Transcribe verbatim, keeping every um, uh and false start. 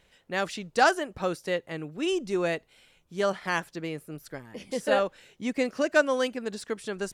Now, if she doesn't post it and we do it, you'll have to be subscribed. So you can click on the link in the description of this